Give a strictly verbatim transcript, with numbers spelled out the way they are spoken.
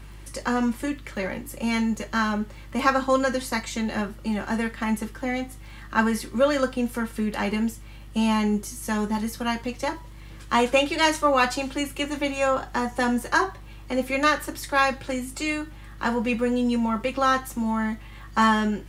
um, food clearance, and um, they have a whole nother section of, you know, other kinds of clearance. I was really looking for food items, and so that is what I picked up. I thank you guys for watching. Please give the video a thumbs up, and if you're not subscribed, please do. I will be bringing you more Big Lots, more um,